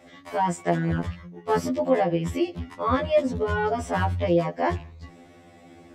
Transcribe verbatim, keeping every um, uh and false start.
కాస్త పసుపు కూడా వేసి ఆనియన్స్ బాగా సాఫ్ట్ అయ్యాక